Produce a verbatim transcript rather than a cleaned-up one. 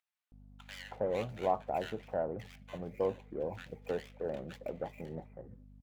Claire locks eyes with Charlie, and we both feel the first stirrings of recognition